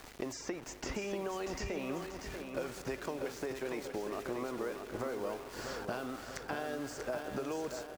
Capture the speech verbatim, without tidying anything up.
in seat T nineteen of the Congress Theatre in Eastbourne. I can remember it very well. Um, and uh, the Lord